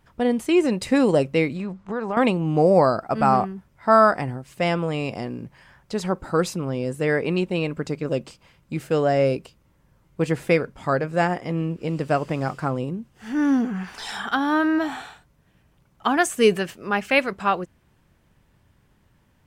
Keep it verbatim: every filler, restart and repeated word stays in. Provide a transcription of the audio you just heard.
But in season two, like there, you we're learning more about mm-hmm. her and her family and just her personally. Is there anything in particular like you feel like was your favorite part of that in, in developing out Colleen? Hmm. Um, honestly, the my favorite part was